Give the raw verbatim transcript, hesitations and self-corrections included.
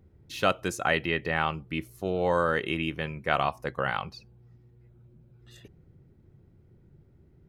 shut this idea down before it even got off the ground.